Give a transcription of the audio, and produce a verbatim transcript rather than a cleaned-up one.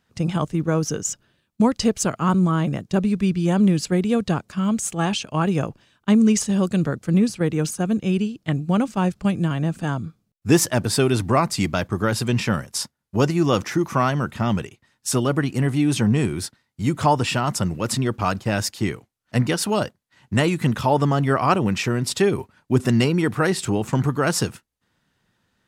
Healthy roses. More tips are online at w b b m news radio dot com slash audio. I'm Lisa Hilgenberg for News Radio seven eighty and one oh five point nine F M. This episode is brought to you by Progressive Insurance. Whether you love true crime or comedy, celebrity interviews or news, you call the shots on what's in your podcast queue. And guess what? Now you can call them on your auto insurance too with the Name Your Price tool from Progressive.